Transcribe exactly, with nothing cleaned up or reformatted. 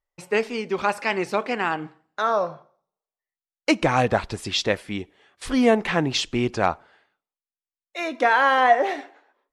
Steffi, du hast keine Socken an. Oh. Egal, dachte sich Steffi. Frieren kann ich später. Egal.